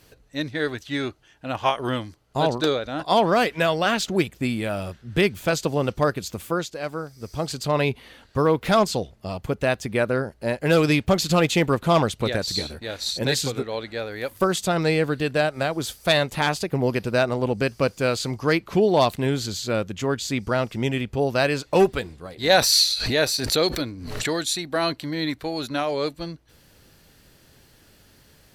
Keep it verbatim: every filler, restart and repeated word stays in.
in here with you in a hot room. Let's all, do it, huh? All right. Now, last week, the uh, big festival in the park, it's the first ever. The Punxsutawney Borough Council uh, put that together. Uh, no, the Punxsutawney Chamber of Commerce put yes, that together. Yes, and they this put is it all together, yep. First time they ever did that, and that was fantastic, and we'll get to that in a little bit. But uh, some great cool-off news is uh, the George C. Brown Community Pool. That is open right now. Yes, yes, it's open. George C. Brown Community Pool is now open.